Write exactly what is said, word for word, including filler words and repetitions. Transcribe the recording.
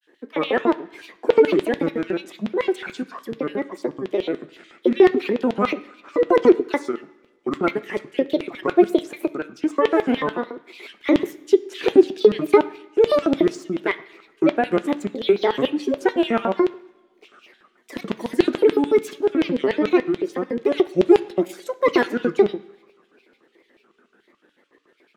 그래요. 코로나 이전에는 정말 자주 가족들을 봤었는데 일 년 반 동안 한 번도 못 봤어요. 얼마나 가족들끼리 먹을 수 있어서 그런지 설레요. 하나씩 잘 지키면서 흥행하고 있습니다. 돌발 여사님이 여행 신청해요. 저도 거제도를 보고 친구를 여행하고 있었는데 거기 수족관이 없었죠.